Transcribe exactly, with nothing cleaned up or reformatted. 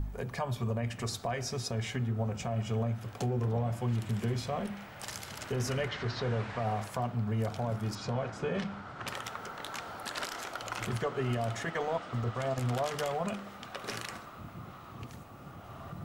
It comes with an extra spacer, so should you want to change the length of pull of the rifle, you can do so. There's an extra set of uh, front and rear high-vis sights there. You've got the uh, trigger lock with the Browning logo on it.